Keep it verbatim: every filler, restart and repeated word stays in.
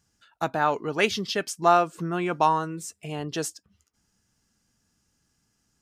about relationships, love, familial bonds, and just